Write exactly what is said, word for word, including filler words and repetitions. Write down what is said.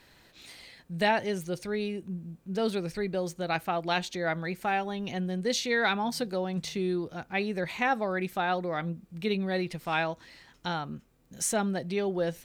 That is the three, those are the three bills that I filed last year. I'm refiling. And then this year, I'm also going to, uh, I either have already filed or I'm getting ready to file um, some that deal with